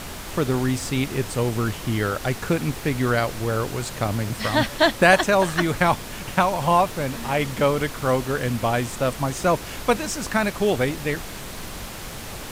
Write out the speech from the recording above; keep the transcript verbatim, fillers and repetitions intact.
for the receipt, it's over here. I couldn't figure out where it was coming from. That tells you how how often I go to Kroger and buy stuff myself. But this is kind of cool. They they're